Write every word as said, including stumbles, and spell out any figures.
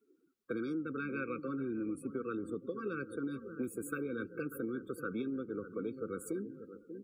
tremenda plaga de ratones en el municipio realizó todas las acciones necesarias al alcance nuestro, sabiendo que los colegios recién